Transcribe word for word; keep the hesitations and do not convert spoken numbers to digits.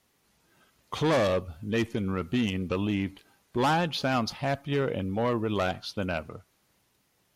Club Nathan Rabin believed, Blige sounds happier and more relaxed than ever.